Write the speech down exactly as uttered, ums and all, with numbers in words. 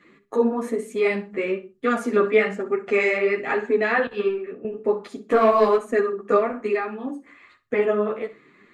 cómo se siente. Yo así lo pienso, porque al final un poquito seductor, digamos, pero